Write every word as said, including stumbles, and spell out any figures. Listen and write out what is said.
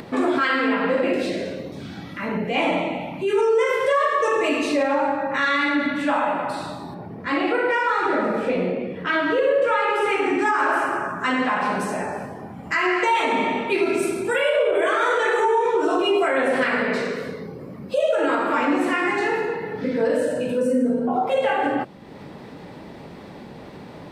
to hang up the picture. And then he would lift up the picture and draw it. And it would come out of the frame. And he would try to save the glass and cut himself. And then he would spring round the room looking for his handkerchief. He could not find his handkerchief because it was in the pocket of the